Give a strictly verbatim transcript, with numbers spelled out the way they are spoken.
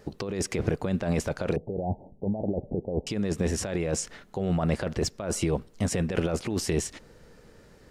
conductores que frecuentan esta carretera tomar las precauciones necesarias como manejar despacio, encender las luces,